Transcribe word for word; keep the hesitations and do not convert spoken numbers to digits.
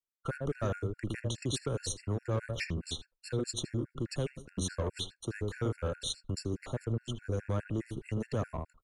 Cargo began to disperse in all directions, so as to betake themselves to the coverts and to the caverns where they might live in the dark.